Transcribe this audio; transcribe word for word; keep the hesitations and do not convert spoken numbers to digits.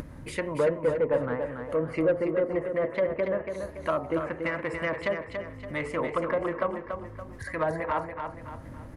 बंद कैसे करना है, तो हम सीधा सीधे अपने स्नैपचैट के अंदर, तो आप देख सकते हैं यहाँ पे स्नैपचैट, मैं इसे ओपन कर लेता हूँ। उसके बाद में आप